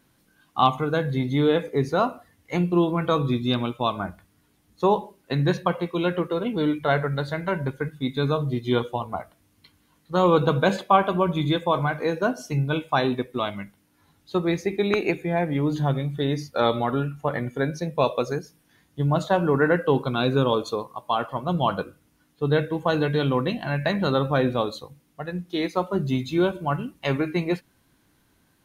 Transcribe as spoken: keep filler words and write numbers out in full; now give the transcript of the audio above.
After that, G G O F is a improvement of G G M L format. So in this particular tutorial, we will try to understand the different features of G G O F format. The, the best part about G G O F format is the single file deployment. So basically, if you have used Hugging Face uh, model for inferencing purposes, you must have loaded a tokenizer also apart from the model. So there are two files that you are loading and at times other files also. But in case of a G G O F model, everything is